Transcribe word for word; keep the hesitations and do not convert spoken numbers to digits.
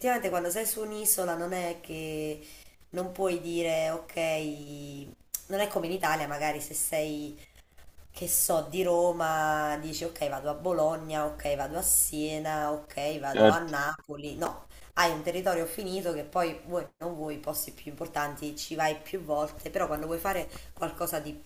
effettivamente quando sei su un'isola non è che non puoi dire ok, non è come in Italia, magari se sei, che so, di Roma, dici ok, vado a Bologna, ok, vado a Siena, ok, vado a Certo. Napoli. No, hai un territorio finito che poi vuoi o non vuoi, i posti più importanti ci vai più volte, però quando vuoi fare qualcosa di